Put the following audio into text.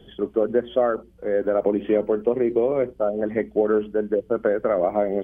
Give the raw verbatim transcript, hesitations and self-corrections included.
instructor de S A R P eh, de la Policía de Puerto Rico, está en el headquarters del D F P, trabaja en